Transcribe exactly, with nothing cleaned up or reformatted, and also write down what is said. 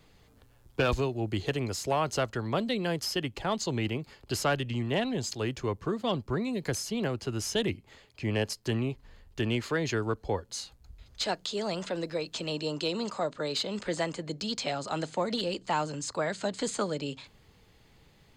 Belleville will be hitting the slots after Monday night's city council meeting decided unanimously to approve on bringing a casino to the city. CUNET's Denis, Denis Fraser reports. Chuck Keeling from the Great Canadian Gaming Corporation presented the details on the forty-eight thousand square foot facility